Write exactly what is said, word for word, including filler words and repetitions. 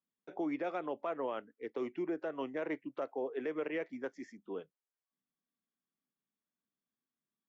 iragan oparoan eta ohituretan oinarritutako eleberriak idatzi zituen.